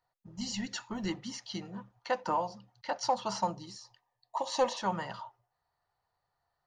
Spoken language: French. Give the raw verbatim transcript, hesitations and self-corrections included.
dix-huit rue des Bisquines, quatorze, quatre cent soixante-dix, Courseulles-sur-Mer